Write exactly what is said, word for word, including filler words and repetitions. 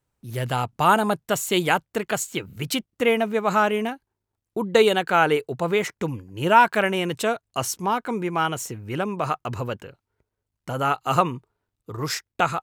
यदा पानमत्तस्य यात्रिकस्य विचित्रेण व्यवहारेण, उड्डयनकाले उपवेष्टुं निराकरणेन च अस्माकं विमानस्य विलम्बः अभवत् तदा अहं रुष्टः।